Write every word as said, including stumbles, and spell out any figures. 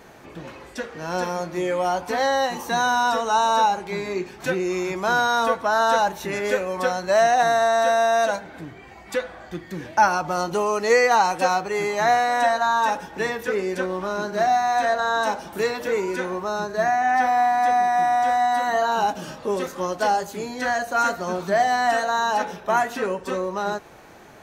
Não deu atenção, larguei de mão, partiu bandeira. Abandonei a Gabriela, prefiro Mandela, prefiro Mandela. Os contatinhos, essa donzela, partiu pro Mandela.